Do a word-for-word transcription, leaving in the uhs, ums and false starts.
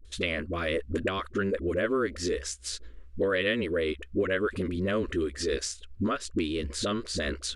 stand by it, the doctrine that whatever exists, or at any rate, whatever can be known to exist, must be, in some sense,